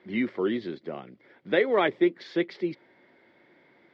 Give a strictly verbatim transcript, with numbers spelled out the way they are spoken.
Hugh Freeze has done. They were, I think, sixty.